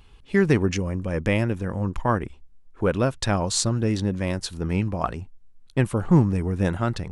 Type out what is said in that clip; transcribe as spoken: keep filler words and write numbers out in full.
Here they were joined by a band of their own party, who had left Taos some days in advance of the main body, and for whom they were then hunting.